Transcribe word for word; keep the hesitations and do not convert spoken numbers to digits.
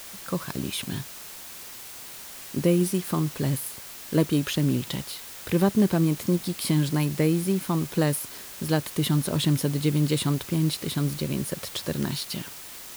Kochaliśmy. Daisy von Pless. Lepiej przemilczeć. Prywatne pamiętniki księżnej Daisy von Pless z lat tysiąc osiemset dziewięćdziesiąt pięć do tysiąc dziewięćset czternaście.